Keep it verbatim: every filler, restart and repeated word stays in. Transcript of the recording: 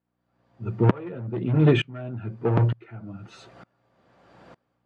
The boy and the Englishman had bought camels.